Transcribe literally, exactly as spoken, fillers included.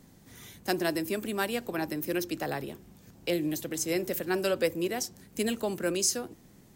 tanto en atención primaria como en atención hospitalaria. El, nuestro presidente, Fernando López Miras, tiene el compromiso